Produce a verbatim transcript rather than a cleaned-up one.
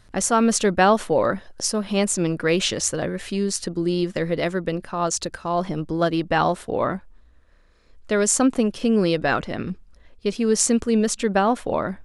I saw Mister Balfour, so handsome and gracious that I refused to believe there had ever been cause to call him Bloody Balfour. There was something kingly about him, yet he was simply Mister Balfour.